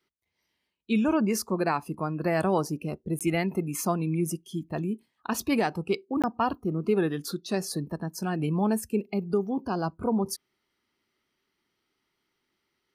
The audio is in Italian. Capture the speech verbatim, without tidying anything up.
Il loro discografico Andrea Rosi, che è presidente di Sony Music Italy, ha spiegato che una parte notevole del successo internazionale dei Måneskin è dovuta alla promozione